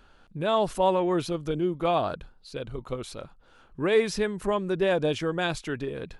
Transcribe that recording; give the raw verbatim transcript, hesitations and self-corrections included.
"Now, followers of the new god," said Hokosa, "raise him from the dead as your master did.